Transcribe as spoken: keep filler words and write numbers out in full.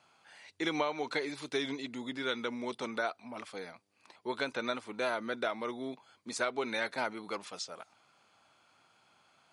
ilma mo ka ifu taydun idugidiran dan moton da malfayan wo kan tanan fuda medda amargu misabon ne ya kan habib gar fassara